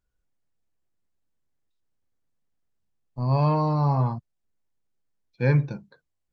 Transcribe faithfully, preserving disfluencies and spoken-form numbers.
اه، فهمتك.